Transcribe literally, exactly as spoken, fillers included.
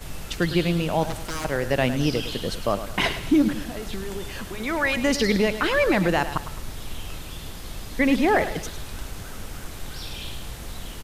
for giving me all the fodder that I needed for this book. You guys really, when you read this, you're going to be like, I remember that. You're going to hear it. It's